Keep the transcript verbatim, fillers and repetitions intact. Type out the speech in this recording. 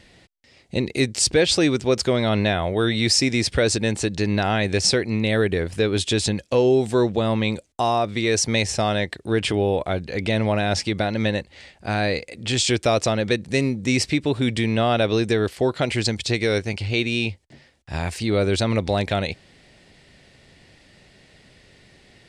And especially with what's going on now, where you see these presidents that deny the certain narrative that was just an overwhelming, obvious Masonic ritual. I, again, want to ask you about in a minute, uh, just your thoughts on it. But then these people who do not, I believe there were four countries in particular, I think Haiti, uh, a few others, I'm going to blank on it.